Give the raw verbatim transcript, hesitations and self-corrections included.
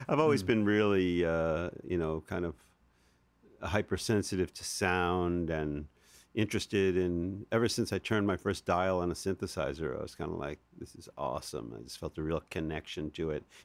I've always mm. been really, uh, you know, kind of hypersensitive to sound and interested in, ever since I turned my first dial on a synthesizer, I was kind of like, this is awesome. I just felt a real connection to it.